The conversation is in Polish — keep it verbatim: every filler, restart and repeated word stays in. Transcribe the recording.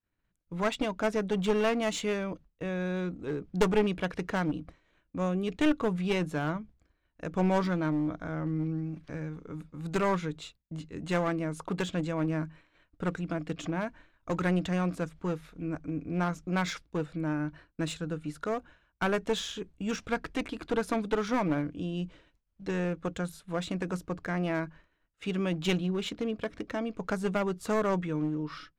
właśnie okazja do dzielenia się y, y, dobrymi praktykami, bo nie tylko wiedza pomoże nam um, wdrożyć działania, skuteczne działania proklimatyczne, ograniczające wpływ na, na, nasz wpływ na, na środowisko, ale też już praktyki, które są wdrożone i y, podczas właśnie tego spotkania firmy dzieliły się tymi praktykami, pokazywały, co robią już